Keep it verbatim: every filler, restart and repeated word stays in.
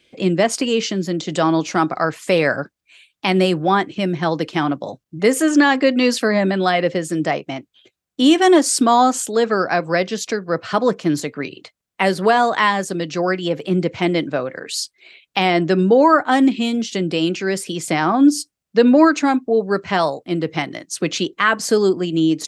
investigations into Donald Trump are fair and they want him held accountable. This is not good news for him in light of his indictment. Even a small sliver of registered Republicans agreed, as well as a majority of independent voters. And the more unhinged and dangerous he sounds, the more Trump will repel independents, which he absolutely needs